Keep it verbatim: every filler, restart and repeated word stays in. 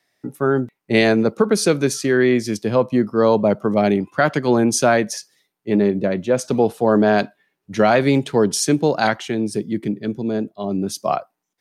firm. And the purpose of this series is to help you grow by providing practical insights in a digestible format, driving towards simple actions that you can implement on the spot.